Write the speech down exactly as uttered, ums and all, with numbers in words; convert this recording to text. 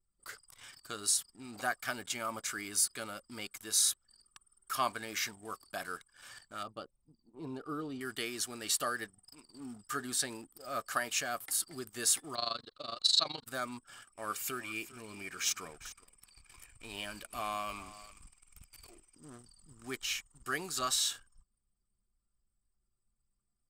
because that kind of geometry is going to make this combination work better. Uh, but in the earlier days when they started producing uh, crankshafts with this rod, uh, some of them are thirty-eight millimeter stroke. And um, which brings us